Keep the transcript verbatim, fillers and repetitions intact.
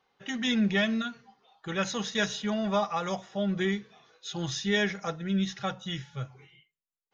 Tübingen que l'association va alors fonder son siège administratif.